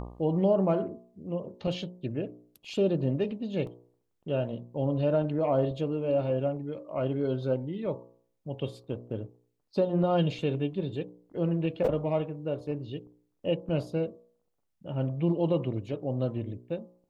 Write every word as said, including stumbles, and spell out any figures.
O normal taşıt gibi şeridinde gidecek. Yani onun herhangi bir ayrıcalığı veya herhangi bir ayrı bir özelliği yok motosikletlerin. Seninle aynı şeride girecek. Önündeki araba hareket ederse edecek. Etmezse hani dur o da duracak onunla birlikte.